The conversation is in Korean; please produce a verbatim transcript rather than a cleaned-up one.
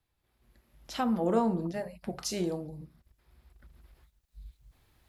참 어려운 문제네. 복지 이런 거는.